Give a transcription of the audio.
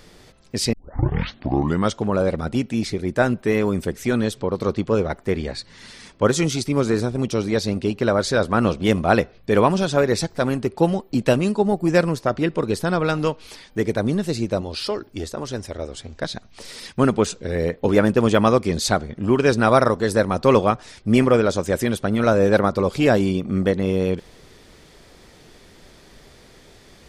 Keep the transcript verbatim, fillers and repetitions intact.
Sí. Problemas como la dermatitis irritante o infecciones por otro tipo de bacterias. Por eso insistimos desde hace muchos días en que hay que lavarse las manos. Bien, vale, pero vamos a saber exactamente cómo y también cómo cuidar nuestra piel, porque están hablando de que también necesitamos sol y estamos encerrados en casa. Bueno, pues eh, obviamente hemos llamado a quien sabe. Lourdes Navarro, que es dermatóloga, miembro de la Asociación Española de Dermatología y Bene...